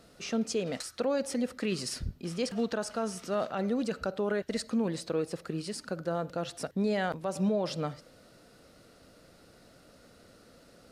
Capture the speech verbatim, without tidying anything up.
Еще теме «Строится ли в кризис?». И здесь будут рассказы о людях, которые рискнули строиться в кризис, когда, кажется, невозможно